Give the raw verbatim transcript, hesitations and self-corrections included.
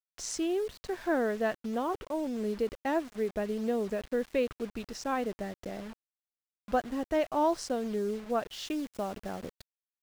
It seemed to her that not only did everybody know that her fate would be decided that day, but that they also knew what she thought about it.